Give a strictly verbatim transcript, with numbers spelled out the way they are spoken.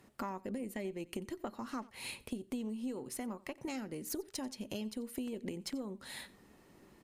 có cái bề dày về kiến thức và khoa học thì tìm hiểu xem có cách nào để giúp cho trẻ em châu Phi được đến trường